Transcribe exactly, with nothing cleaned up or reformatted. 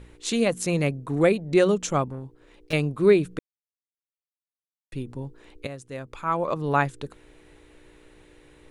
She had seen a great deal of trouble and grief people as their power of life declined.